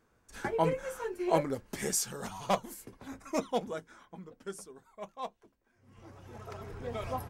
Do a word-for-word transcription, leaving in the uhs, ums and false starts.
Are you I'm, getting this on tape? I'm gonna piss her off. I'm like, I'm gonna piss her off. No, no.